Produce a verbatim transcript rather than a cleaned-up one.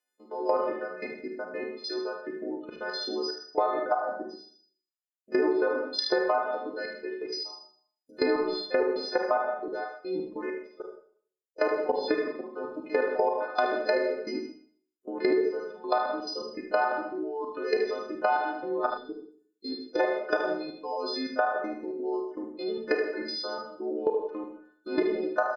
Simultaneamente seus atributos nas suas qualidades. Deus é o inseparável da imperfeição. Deus é o inseparável da impureza. É um conceito, portanto, que evoca a ideia de pureza de um lado, santidade do outro, santidade do lado, e pecaminosidade do outro, imperfeição do outro, limitação